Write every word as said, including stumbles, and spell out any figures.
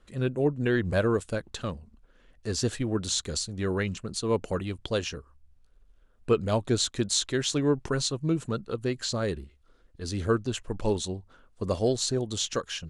in an ordinary matter-of-fact tone, as if he were discussing the arrangements of a party of pleasure. But Malchus could scarcely repress a movement of anxiety as he heard this proposal for the wholesale destruction